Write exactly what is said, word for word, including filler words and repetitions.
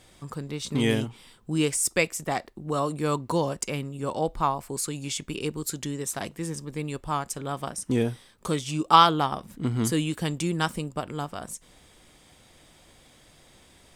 unconditionally. Yeah. We expect that, well, you're God and you're all powerful, so you should be able to do this. Like, this is within your power to love us. Yeah. Because you are love. Mm-hmm. So you can do nothing but love us.